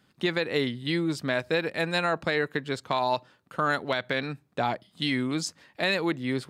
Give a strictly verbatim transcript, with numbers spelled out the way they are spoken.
give it a use method, and then our player could just call current weapon dot use, and it would use